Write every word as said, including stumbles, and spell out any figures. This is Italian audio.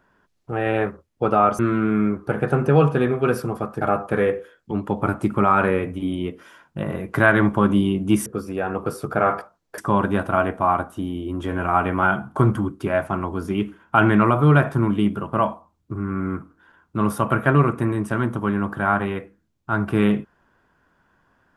Eh, può darsi. Mm, perché tante volte le nuvole sono fatte carattere un po' particolare di eh, creare un po' di, di così, hanno questo carattere discordia tra le parti in generale, ma con tutti eh, fanno così. Almeno l'avevo letto in un libro, però mm, non lo so perché loro tendenzialmente vogliono creare anche